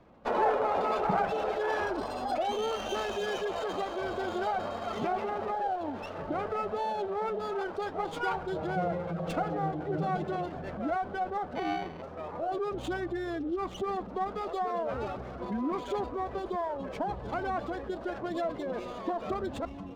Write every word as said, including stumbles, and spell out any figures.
Kenan Günaydın, yerden atın. Oğlum sevdiğim Yusuf Mehmetov. Yusuf Mehmetov çok felaket bir tekme geldi. Doktor içeri.